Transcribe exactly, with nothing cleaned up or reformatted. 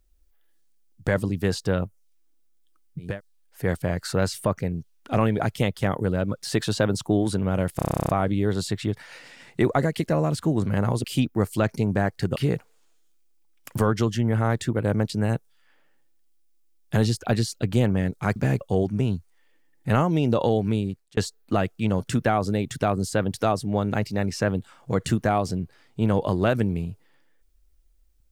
Beverly Vista, Be- Fairfax. So that's fucking, I don't even, I can't count really. I'm six or seven schools in a matter of five, five years or six years. It, I got kicked out of a lot of schools, man. I was keep reflecting back to the kid. Virgil Junior High too, right? I mentioned that. And I just, I just, again, man, I bag old me. And I don't mean the old me, just like, you know, two thousand eight, two thousand seven, two thousand one, nineteen ninety-seven, or two thousand, you know, eleven me.